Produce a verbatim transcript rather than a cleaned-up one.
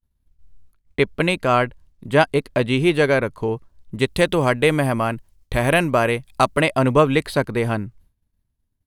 ਟਿੱਪਣੀ ਕਾਰਡ ਜਾਂ ਇੱਕ ਅਜਿਹੀ ਜਗ੍ਹਾ ਰੱਖੋ ਜਿੱਥੇ ਤੁਹਾਡੇ ਮਹਿਮਾਨ ਠਹਿਰਨ ਬਾਰੇ ਆਪਣੇ ਅਨੁਭਵ ਲਿਖ ਸਕਦੇ ਹਨ।